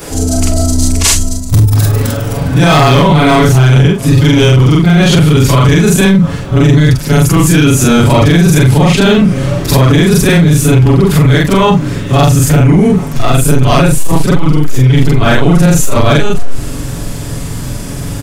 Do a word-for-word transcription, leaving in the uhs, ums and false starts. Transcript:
Ja, hallo, mein Name ist Heiner Hitz, ich bin der Produktmanager für das V T-System und ich möchte ganz kurz hier das äh, V T-System vorstellen. Das V T-System ist ein Produkt von Vector, was das Canoe als zentrales Softwareprodukt in Richtung I O-Tests erweitert.